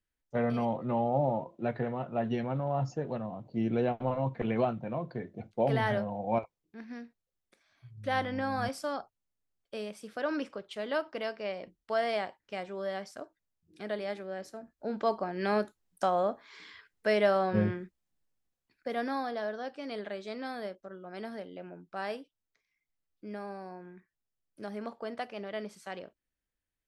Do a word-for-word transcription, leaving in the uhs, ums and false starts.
Pero Eh, no, no, la crema, la yema no hace, bueno, aquí le llamamos que levante, ¿no? Que, que esponje claro. o algo. Ujú. Claro, no, Mm, eso, eh, si fuera un bizcochuelo, creo que puede a- que ayude a eso. En realidad ayuda a eso. Un poco, no todo. Pero, ok. mm, pero no, la verdad que en el relleno de, por lo menos del lemon pie, no nos dimos cuenta que no era necesario.